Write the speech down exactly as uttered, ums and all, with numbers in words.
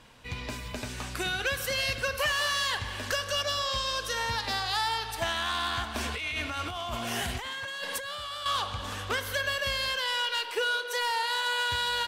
苦しくて心じゃった今もあなたを忘れられなくて